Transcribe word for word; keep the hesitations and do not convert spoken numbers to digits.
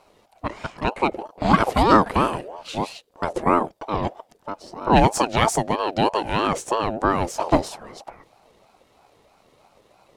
I could feel okay. Just my throat. I had suggested that I do the grass too, boy, so just whisper.